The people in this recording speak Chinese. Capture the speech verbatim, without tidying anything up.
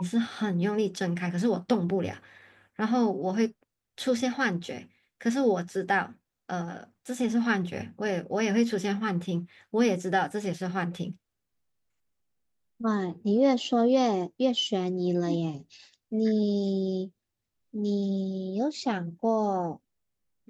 是很用力睁开，可是我动不了，然后我会出现幻觉，可是我知道，呃，这些是幻觉，我也我也会出现幻听，我也知道这些是幻听。哇，你越说越越悬疑了耶！你你有想过，